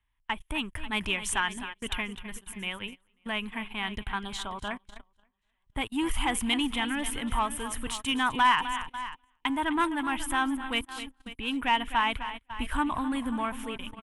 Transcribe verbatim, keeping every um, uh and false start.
I think, my dear son, returned Missus Maylie, laying her hand upon his shoulder, that youth has many generous impulses which do not last, and that among them are some which, being gratified, become only the more fleeting.